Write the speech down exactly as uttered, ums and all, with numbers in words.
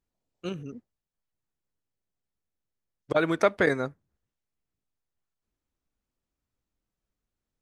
Uhum. Vale muito a pena.